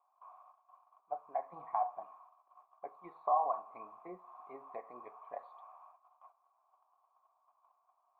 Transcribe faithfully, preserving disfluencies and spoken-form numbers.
but nothing happened. But you saw one thing, this is getting refreshed.